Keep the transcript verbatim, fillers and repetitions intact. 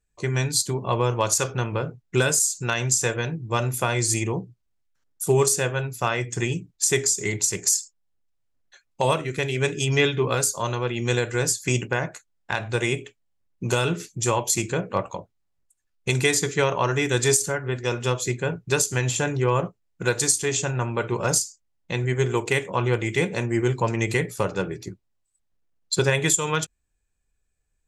documents to our WhatsApp number plus nine seven one five zero four seven five three six eight six. Or you can even email to us on our email address feedback at the rate gulf job seeker dot com. In case if you are already registered with Gulf Job Seeker, just mention your registration number to us and we will locate all your detail and we will communicate further with you. So thank you so much.